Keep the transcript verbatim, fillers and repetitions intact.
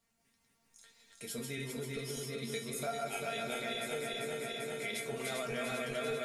que son directos y te cruzas, que es como una barrera.